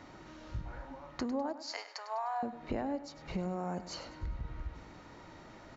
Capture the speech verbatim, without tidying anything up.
двадцать два пять пять